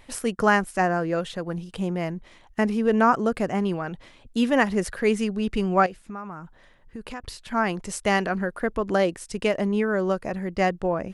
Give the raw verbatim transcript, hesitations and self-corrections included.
scarcely glanced at Alyosha when he came in, and he would not look at anyone, even at his crazy weeping wife, Mama, who kept trying to stand on her crippled legs to get a nearer look at her dead boy.